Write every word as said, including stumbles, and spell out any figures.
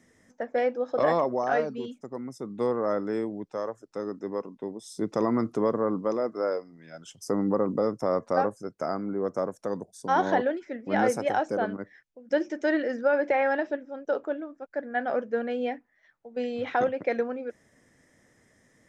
استفاد واخد اه اي وعاد بي. وتتقمص الدور عليه وتعرفي تاخدي برضه. بصي طالما انت بره البلد، آه، يعني شخصية من بره البلد، بالظبط. هتعرفي تتعاملي وتعرفي تاخدي اه خصومات خلوني في الفي اي والناس بي اصلا. هتحترمك. وفضلت طول الاسبوع بتاعي وانا في الفندق كله مفكر ان انا اردنية، وبيحاولوا يكلموني